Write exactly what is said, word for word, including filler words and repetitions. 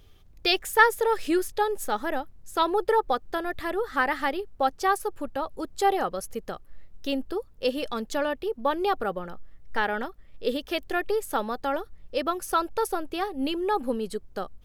ଟେକ୍ସାସ୍‌ର Houston ସହର ସମୁଦ୍ର ପତ୍ତନଠାରୁ ହାରାହାରି ପଚାଶ ଫୁଟ ଉଚ୍ଚରେ ଅବସ୍ଥିତ, କିନ୍ତୁ ଏହି ଅଞ୍ଚଳଟି ବନ୍ୟାପ୍ରବଣ, କାରଣ ଏହି କ୍ଷେତ୍ରଟି ସମତଳ ଏବଂ ସନ୍ତସନ୍ତିଆ ନିମ୍ନ ଭୂମିଯୁକ୍ତ ।